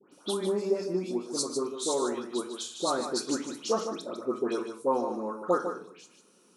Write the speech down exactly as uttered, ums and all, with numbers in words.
We may yet meet with some of those stories which science has reconstructed out of a bit of bone or cartilage.